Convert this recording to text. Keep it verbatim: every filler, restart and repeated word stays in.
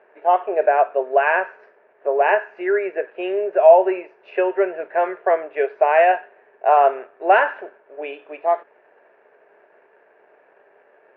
talking about the last, the last series of kings, all these children who come from Josiah. Um, last week we talked